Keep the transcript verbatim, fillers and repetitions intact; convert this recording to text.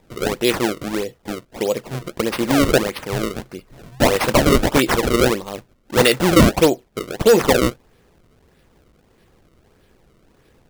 det er sådan nogle lorte, eller det er lige sådan, man kan skrive det. Så der er måske så bruger det meget. Men at du er på, på en skole.